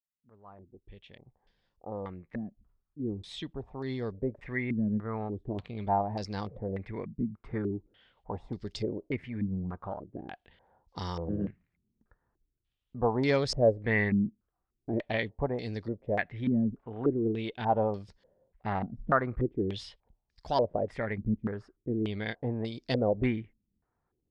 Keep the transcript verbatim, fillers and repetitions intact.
reliable pitching. Um, that you know, Super Three or Big Three that everyone was talking about has now turned into a Big Two or Super Two, if you even want to call it that. Um, Berrios has been, I, I put it in the group chat, he has literally out of uh, starting pitchers, qualified starting pitchers in the Amer- in the M L B,